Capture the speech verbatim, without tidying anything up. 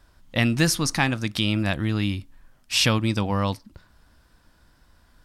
And this was kind of the game that really showed me the world.